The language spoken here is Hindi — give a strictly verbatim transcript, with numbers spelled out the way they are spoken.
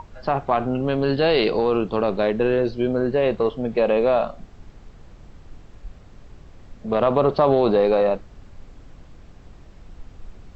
अच्छा पार्टनर में मिल जाए और थोड़ा गाइडेंस भी मिल जाए तो उसमें क्या रहेगा, बराबर सा वो हो जाएगा यार।